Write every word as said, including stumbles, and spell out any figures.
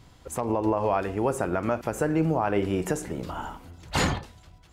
صلى الله عليه وسلم فسلموا عليه تسليما.